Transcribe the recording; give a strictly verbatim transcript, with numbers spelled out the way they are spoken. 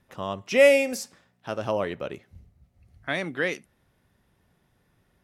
com. James, how the hell are you, buddy? I am great.